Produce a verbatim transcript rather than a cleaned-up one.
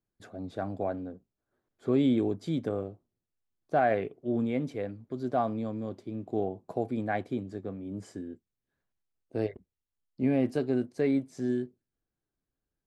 传相关的。所以我记得在五年前，不知道你有没有听过 COVID 十九 这个名词？对，因为这个这一支